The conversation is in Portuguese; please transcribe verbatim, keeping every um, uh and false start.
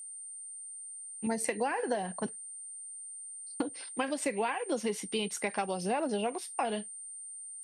Mas você guarda? Quan Mas você guarda os recipientes que acabam as velas? Eu jogo fora.